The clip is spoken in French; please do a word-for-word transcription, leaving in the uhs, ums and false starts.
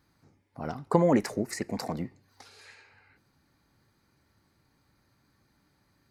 Voilà. Comment on les trouve, ces comptes rendus ?